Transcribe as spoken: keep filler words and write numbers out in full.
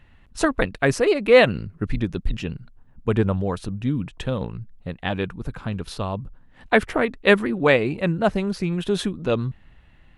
"Serpent, I say again," repeated the pigeon, but in a more subdued tone, and added with a kind of sob, "I've tried every way, and nothing seems to suit them."